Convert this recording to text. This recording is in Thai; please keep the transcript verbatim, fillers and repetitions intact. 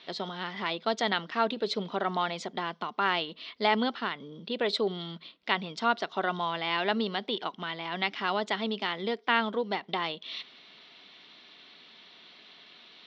กระทรวงมหาดไทยก็จะนำเข้าที่ประชุมครม.ในสัปดาห์ต่อไปและเมื่อผ่านที่ประชุมการเห็นชอบจากครม.แล้วและมีมติออกมาแล้วนะคะว่าจะให้มีการเลือกตั้งรูปแบบใด